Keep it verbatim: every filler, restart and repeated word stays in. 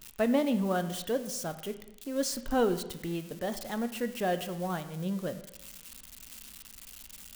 By many who understood the subject, he was supposed to be the best amateur judge of wine in England.